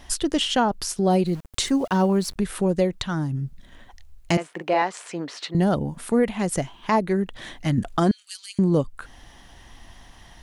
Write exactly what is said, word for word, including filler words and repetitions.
Most of the shops lighted two hours before their time, as the gas seems to know, for it has a haggard and unwilling look.